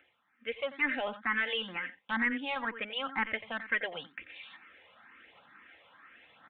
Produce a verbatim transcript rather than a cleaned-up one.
This is your host, Ana Lilia, and I'm here with a new episode for the week.